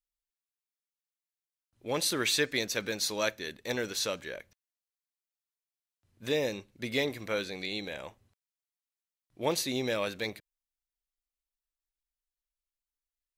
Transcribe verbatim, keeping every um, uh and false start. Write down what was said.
Once the recipients have been selected, enter the subject. Then, begin composing the email. Once the email has been